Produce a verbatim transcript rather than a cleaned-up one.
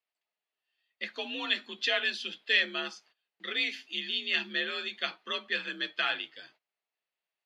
Es común escuchar en sus temas riffs y líneas melódicas propias de Metallica.